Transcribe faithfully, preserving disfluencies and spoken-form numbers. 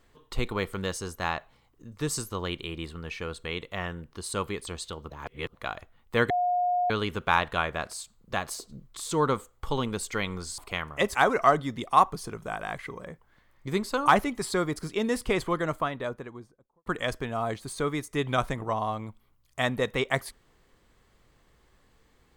takeaway from this is that this is the late eighties when the show's made, and the Soviets are still the bad guy. They're really the bad guy that's that's sort of pulling the strings of camera. It's I would argue the opposite of that, actually. You think so? I think the Soviets, because in this case, we're going to find out that it was corporate espionage. The Soviets did nothing wrong, and that they ex.